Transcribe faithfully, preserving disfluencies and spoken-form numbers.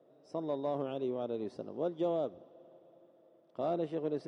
صلى الله عليه وعلى آله وسلم. والجواب قال شيخ الإسلام